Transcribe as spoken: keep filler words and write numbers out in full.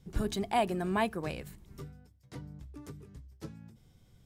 Poach an egg in the microwave.